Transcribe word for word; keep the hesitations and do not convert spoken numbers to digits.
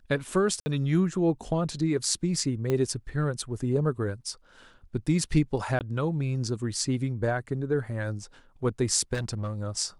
At first, an unusual quantity of specie made its appearance with the immigrants, but these people had no means of receiving back into their hands what they spent among us.